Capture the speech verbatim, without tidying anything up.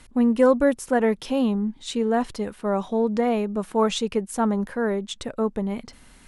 When Gilbert's letter came, she left it for a whole day before she could summon courage to open it.